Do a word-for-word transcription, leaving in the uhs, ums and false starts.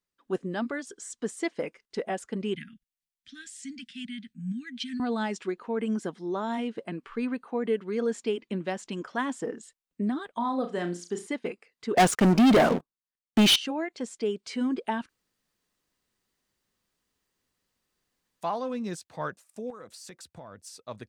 with numbers specific to Escondido, plus syndicated, more generalized recordings of live and pre-recorded real estate investing classes, not all of them specific to Escondido. Be sure to stay tuned after. Following is part four of six parts of the